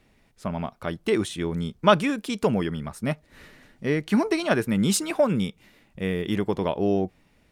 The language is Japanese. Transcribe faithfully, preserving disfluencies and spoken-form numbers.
そのまま書いて牛尾に、まあ牛木とも読みますね。えー、基本的にはですね西日本に、えー、いることが多